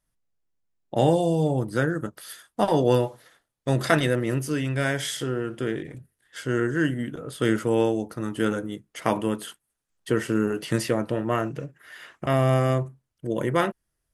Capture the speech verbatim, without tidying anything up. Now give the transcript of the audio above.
哦，你在日本。哦，我我看你的名字应该是对，是日语的，所以说我可能觉得你差不多就就是挺喜欢动漫的。啊、我一般。